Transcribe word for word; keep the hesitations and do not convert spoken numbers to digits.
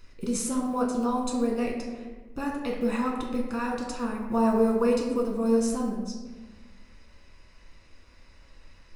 It is somewhat long to relate, but it will help to beguile the time while we are waiting for the royal summons.